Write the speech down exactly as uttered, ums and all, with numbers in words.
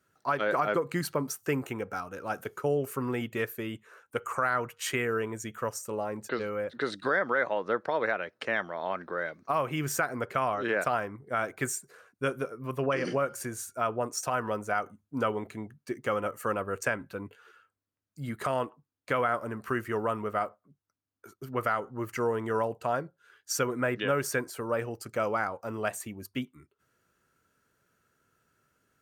I, I, I've got goosebumps thinking about it, like the call from Lee Diffie, the crowd cheering as he crossed the line to do it. Because Graham Rahal, they probably had a camera on Graham. Oh, he was sat in the car at yeah. the time. Because uh, the, the the way it works is uh, once time runs out, no one can d- go in for another attempt, and you can't go out and improve your run without without withdrawing your old time. So it made yeah. no sense for Rahal to go out unless he was beaten.